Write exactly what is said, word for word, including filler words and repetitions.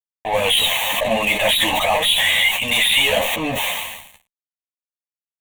les comunitats locals inicia un